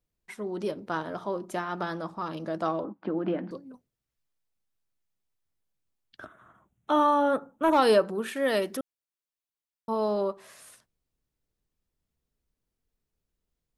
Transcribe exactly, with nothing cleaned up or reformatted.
是五点半，然后加班的话应该到九点左右。呃，那倒也不是诶，就哦，